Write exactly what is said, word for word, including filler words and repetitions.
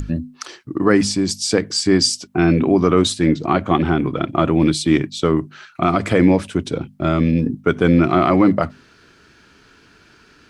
mm. racist, sexist, and all of those things. I can't handle that. I don't want to see it. So I came off Twitter. Um, but then I, I went back